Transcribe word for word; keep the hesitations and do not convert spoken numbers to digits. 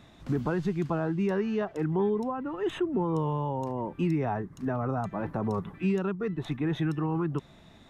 Me parece que para el día a día el modo urbano es un modo ideal, la verdad, para esta moto. Y de repente, si querés en otro momento